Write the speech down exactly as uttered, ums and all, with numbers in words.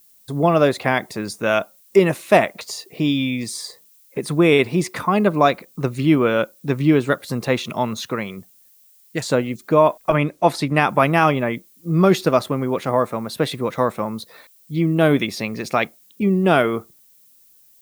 one of those characters that, in effect, he's... It's weird. He's kind of like the viewer, the viewer's representation on screen. Yeah. So you've got... I mean, obviously, now by now, you know, most of us, when we watch a horror film, especially if you watch horror films, you know these things. It's like, you know